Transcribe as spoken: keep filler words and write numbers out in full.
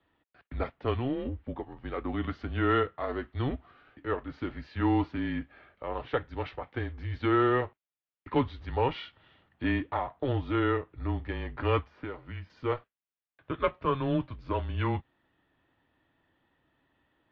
l'attend-nous pour qu'on puisse adorer le Seigneur avec nous. Heure de service, c'est euh, chaque dimanche matin, dix heures, école du dimanche, et à onze heures, nous gagnons un grand service. Donc, l'attend-nous, tous les amis.